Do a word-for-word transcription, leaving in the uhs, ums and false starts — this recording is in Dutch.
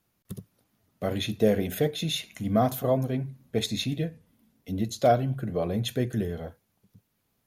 Parasitaire infecties, klimaatverandering, pesticiden - in dit stadium kunnen we alleen speculeren.